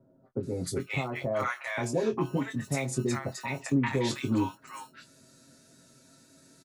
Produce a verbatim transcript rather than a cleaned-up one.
Evangelist Podcast. I wanted to take some time today to actually go through